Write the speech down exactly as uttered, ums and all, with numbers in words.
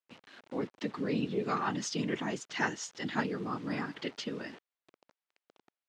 or the grade you got on a standardized test and how your mom reacted to it.